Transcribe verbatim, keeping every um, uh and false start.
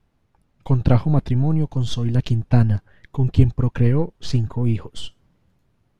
Contrajo matrimonio con Zoila Quintana, con quien procreó cinco hijos.